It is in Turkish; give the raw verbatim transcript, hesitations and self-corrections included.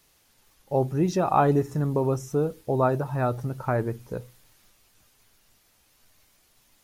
Obrije ailesinin babası olayda hayatını kaybetti.